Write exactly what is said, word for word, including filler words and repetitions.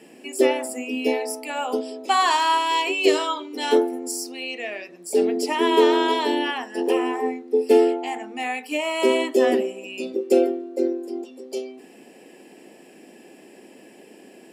As the years go by, oh, nothing's sweeter than summertime and American honey.